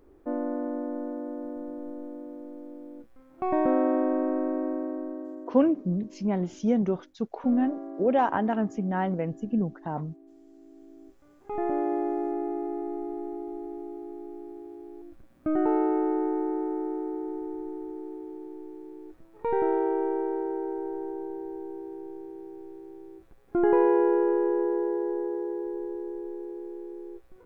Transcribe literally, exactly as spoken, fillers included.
Kunden signalisieren durch Zuckungen oder anderen Signalen, wenn sie genug haben.